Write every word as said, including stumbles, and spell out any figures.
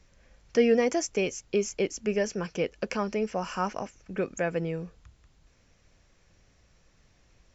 the United States is its biggest market accounting for half of group revenue